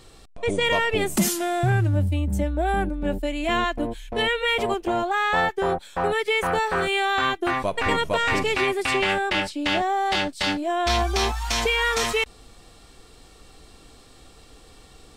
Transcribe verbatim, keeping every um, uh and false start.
Mas será minha semana, meu fim de semana, meu feriado, meu remédio controlado, o meu disco arranhado, naquela parte que diz eu te amo, te amo, te amo, te amo, te amo.